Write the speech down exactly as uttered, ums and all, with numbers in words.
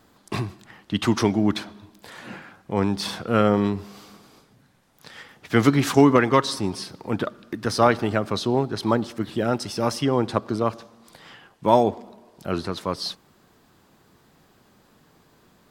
die tut schon gut. Und ähm, ich bin wirklich froh über den Gottesdienst. Und das sage ich nicht einfach so, das meine ich wirklich ernst. Ich saß hier und habe gesagt, wow, also das, was